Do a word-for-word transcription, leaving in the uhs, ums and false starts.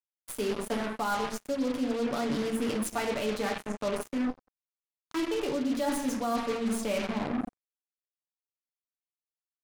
Sable said her father, still looking a little uneasy in spite of Ajax's boasting. I think it would be just as well for you to stay at home.